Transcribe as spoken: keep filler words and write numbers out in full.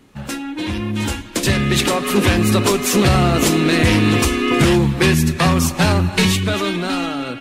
Teppich klopfen, Fenster putzen, Rasen mähen. Du bist Hausherr, ich Personal.